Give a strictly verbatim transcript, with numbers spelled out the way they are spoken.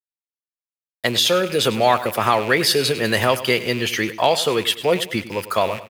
and served as a marker for how racism in the healthcare industry also exploits people of color